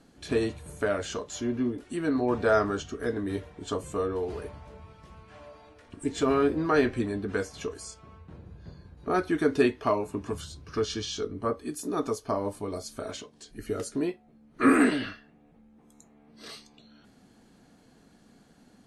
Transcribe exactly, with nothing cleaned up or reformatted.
take fair shots, so you're doing even more damage to enemy which are further away, which are, in my opinion, the best choice. But you can take powerful precision, but it's not as powerful as fair shot, if you ask me.